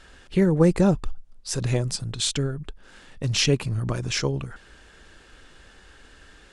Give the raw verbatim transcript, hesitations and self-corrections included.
"Here, wake up," said Hansen, disturbed, and shaking her by the shoulder.